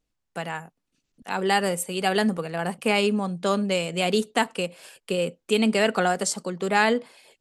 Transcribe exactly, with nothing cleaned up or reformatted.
para hablar, de seguir hablando, porque la verdad es que hay un montón de, de aristas que, que tienen que ver con la batalla cultural